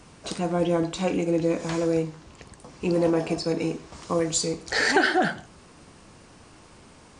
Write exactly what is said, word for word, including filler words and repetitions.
To tell Roger I'm totally going to do it for Halloween, even though my kids won't eat orange soup.